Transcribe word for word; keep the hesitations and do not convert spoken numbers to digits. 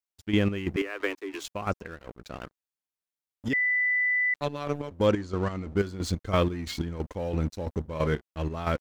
be in the, the advantageous spot there over time. Yeah, a lot of my buddies around the business and colleagues, you know, call and talk about it a lot.